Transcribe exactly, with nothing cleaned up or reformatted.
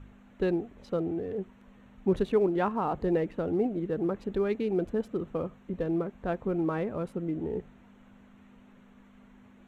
den sådan øh, mutation, jeg har, den er ikke så almindelig i Danmark, så det var ikke en, man testede for i Danmark. Der er kun mig og så min, øh,